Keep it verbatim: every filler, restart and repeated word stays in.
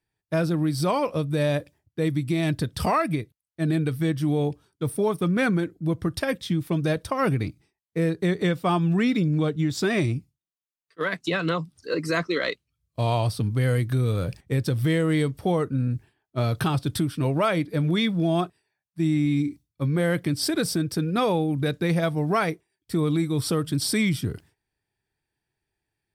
As a result of that, they began to target an individual. The Fourth Amendment will protect you from that targeting. If I'm reading what you're saying. Correct. Yeah, no, exactly right. Awesome. Very good. It's a very important uh, constitutional right. And we want the American citizen to know that they have a right to a legal search and seizure.